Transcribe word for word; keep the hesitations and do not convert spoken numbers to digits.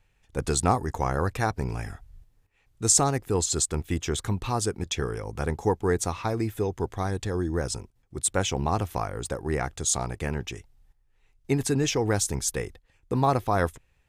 that does not require a capping layer. The SonicFill system features composite material that incorporates a highly filled proprietary resin with special modifiers that react to sonic energy. In its initial resting state, the modifier